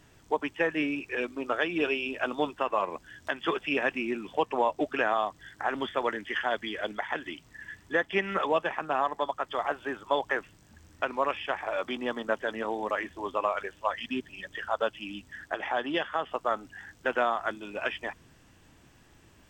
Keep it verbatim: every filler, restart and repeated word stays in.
وبالتالي من غير المنتظر أن تؤتي هذه الخطوة أكلها على المستوى الانتخابي المحلي، لكن واضح أنها ربما قد تعزز موقف المرشح بنيامين نتنياهو رئيس الوزراء الإسرائيلي في انتخاباته الحالية، خاصة لدى الأجنحة